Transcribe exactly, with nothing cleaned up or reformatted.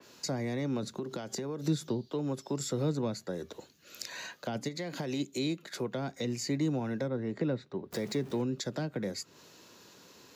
सहाय्याने मजकूर काचेवर दिसतो तो मजकूर सहज वाचता येतो. काचेच्या खाली एक छोटा एल सी डी मॉनिटर देखील असतो. त्याचे तोंड छताकडे असते.